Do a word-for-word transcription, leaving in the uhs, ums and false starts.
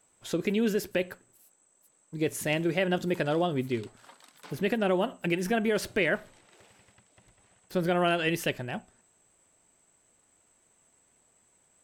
So we can use this pick. We get sand. Do we have enough to make another one? We do. Let's make another one. Again, it's gonna be our spare. So it's gonna run out any second now.